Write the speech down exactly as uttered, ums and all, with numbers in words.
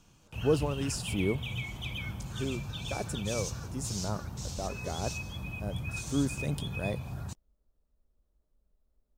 was one of these few who got to know a decent amount about God uh, through thinking, right?